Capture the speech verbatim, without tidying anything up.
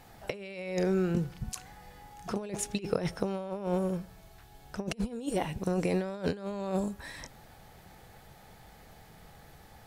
Eh, ¿Cómo lo explico? Es como, como que es mi amiga, como que no... no